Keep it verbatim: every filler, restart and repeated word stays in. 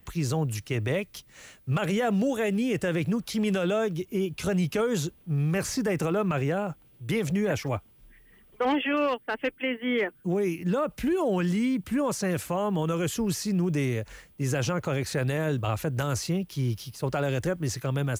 prison du Québec. Maria Mourani est avec nous, criminologue et chroniqueuse. Merci d'être là, Maria. Bienvenue à Choix. Bonjour, ça fait plaisir. Oui, là, plus on lit, plus on s'informe. On a reçu aussi, nous, des, des agents correctionnels, ben, en fait, d'anciens qui, qui sont à la retraite, mais c'est quand même